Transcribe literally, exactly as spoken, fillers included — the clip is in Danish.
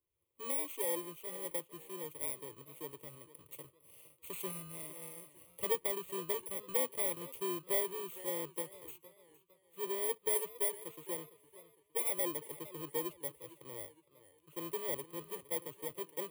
Marshall, så havde jeg været ved siden af sig af, men det sidder der, han kom til. Så siger han, kan du ikke bare lige sige velkommen til Davids breakfast? Så det er Davids breakfast, så siger han, det har jeg valgt, at det skal hedde Davids breakfast, så siger han, det her er det, det er Davids breakfast, jeg kan ikke